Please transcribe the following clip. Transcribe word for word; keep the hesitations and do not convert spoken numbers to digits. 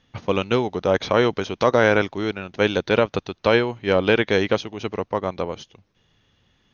Rahval on nõukogudeaegse ajupesu tagajärjel kujunenud välja teravdatud taju ja allergia igasuguse propaganda vastu.